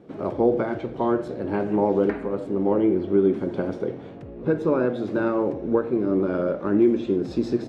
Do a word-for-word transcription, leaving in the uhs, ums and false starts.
a whole batch of parts and had them all ready for us in the morning is really fantastic. Pencil Labs is now working on uh, our new machine, the C six